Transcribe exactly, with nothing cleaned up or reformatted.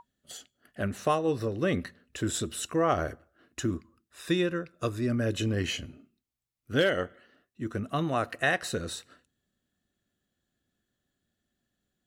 and follow the link to subscribe to Theater of the Imagination. There, you can unlock access